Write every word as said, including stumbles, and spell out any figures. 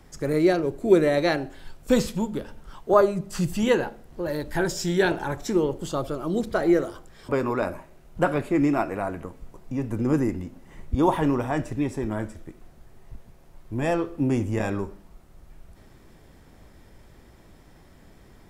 iskareeyaan oo ku wadaagaan Facebook oo ay tifiyada kala siiyaan aragtidooda ku saabsan amuurta iyada baynu leedahay dhaqankeena inaan ilaalino iyo dadnimadeeni iyo waxaynu lahaan jirnay saynu ahaan jirnay meel meediyaalo